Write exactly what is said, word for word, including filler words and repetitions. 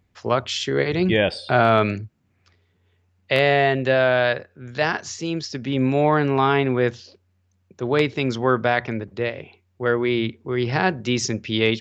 fluctuating. Yes. Um, and uh, that seems to be more in line with the way things were back in the day, where we where we had decent pH,